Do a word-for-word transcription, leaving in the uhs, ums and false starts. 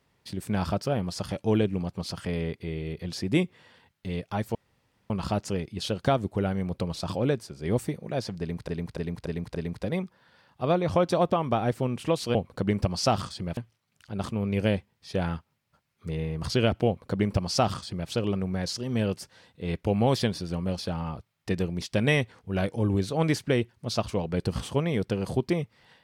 שלפני אחת עשרה, עם מסכי אולד לעומת מסכי אל סי די, אייפון אחת עשרה ישר קו וכולם עם אותו מסך אולד, זה יופי, אולי יש הבדלים קטנים, קטנים, קטנים, קטנים, קטנים, אבל יכול להיות שעוד פעם באייפון שלוש עשרה מקבלים את המסך שמאפשר, אנחנו נראה שהמכשירי הפרו מקבלים את המסך שמאפשר לנו מאה ועשרים הרץ פרומושן, שזה אומר שהתדר משתנה, אולי always on display, מסך שהוא הרבה יותר חסכוני, יותר איכותי,